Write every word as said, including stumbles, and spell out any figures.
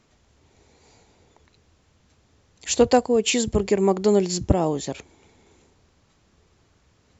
что такое чизбургер макдональдс браузер